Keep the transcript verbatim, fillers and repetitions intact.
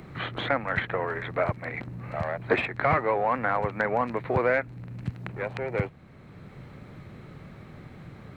similar stories about me. All right. The Chicago one, now wasn't there one before that? Yes, sir. There's